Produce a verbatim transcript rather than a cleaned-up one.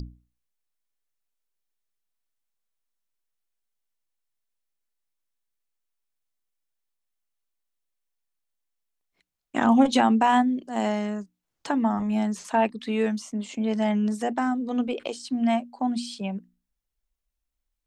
Ya hocam ben eee, tamam yani saygı duyuyorum sizin düşüncelerinize. Ben bunu bir eşimle konuşayım.